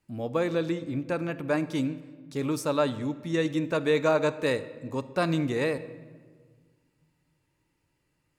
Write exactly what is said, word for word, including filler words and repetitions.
ಮೊಬೈಲಲ್ಲಿ internet banking ಕೆಲವು ಸಲ ಯು.ಪಿ.ಐ.ಗಿಂತ ಬೇಗ ಆಗತ್ತೆ, ಗೊತ್ತಾ ನಿಂಗೆ?